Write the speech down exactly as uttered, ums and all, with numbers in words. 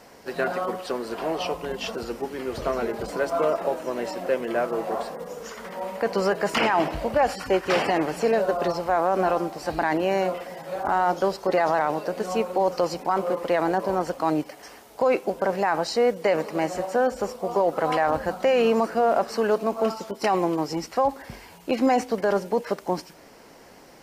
антикорупционен закон, защото иначе ще загубим и останалите средства от дванайсетте милиарда от Брюксел. Като закъсняло, кога се сети Асен Василев да призовава Народното събрание а, да ускорява работата си по този план при приемането на законите? Кой управляваше девет месеца, с кого управляваха те и имаха абсолютно конституционно мнозинство и вместо да разбутват конституцията,